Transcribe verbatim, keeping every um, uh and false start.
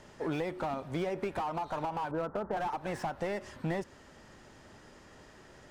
ઉલ્લેખ વીઆઈપી કાળમાં કરવામાં આવ્યો હતો, ત્યારે આપણી સાથે